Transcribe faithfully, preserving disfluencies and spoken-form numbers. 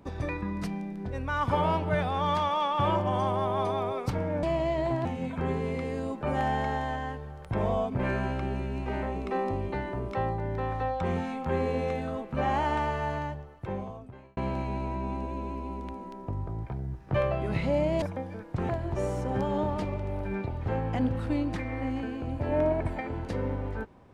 in my hungry arms. Be real black for me. Be real black for me. Your hair is soft and crinkly.